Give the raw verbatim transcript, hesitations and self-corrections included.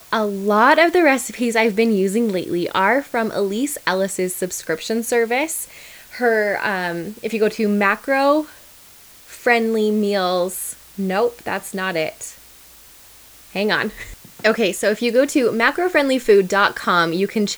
A lot of the recipes I've been using lately are from Elise Ellis's subscription service. Her, um, if you go to Macro Friendly Meals, nope, that's not it. Hang on. Okay, so if you go to macro friendly food dot com, you can check